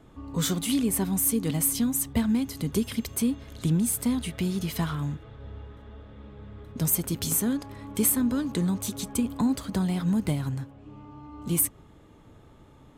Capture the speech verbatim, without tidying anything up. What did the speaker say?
Aujourd'hui, les avancées de la science permettent de décrypter les mystères du pays des pharaons. Dans cet épisode, des symboles de l'Antiquité entrent dans l'ère moderne. Les